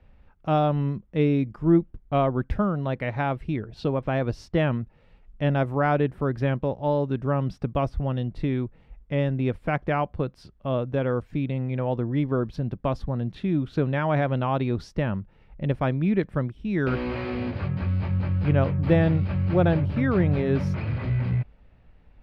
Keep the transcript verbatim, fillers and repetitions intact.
um, a group uh, return like I have here. So if I have a stem and I've routed, for example, all the drums to bus one and two, and the effect outputs uh, that are feeding, you know, all the reverbs into bus one and two. So now I have an audio stem. And if I mute it from here, you know, then what I'm hearing is